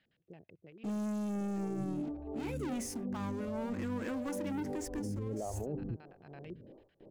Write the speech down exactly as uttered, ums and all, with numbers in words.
É, isso aí. E e é isso, Paulo. Eu eu eu gostaria muito que as pessoas